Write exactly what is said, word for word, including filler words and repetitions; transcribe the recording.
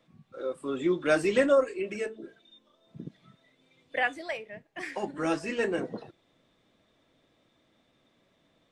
uh, for you, Brazilian or Indian? Brasileira. Oh, Brazilian.